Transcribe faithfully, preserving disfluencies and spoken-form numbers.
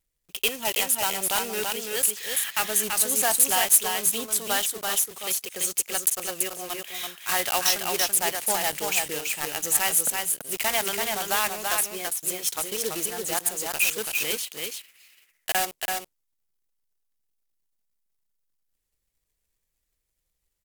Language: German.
Inhalt erst dann und dann möglich ist, aber sie Zusatzleistungen wie zum Beispiel kostenpflichtige Sitzplatzreservierungen halt auch schon jederzeit vorher durchführen kann. Also das heißt, das heißt, sie kann ja noch nicht mal sagen, dass wir sie nicht darauf hingewiesen haben, sie hat es ja sogar schriftlich. Ähm, ähm,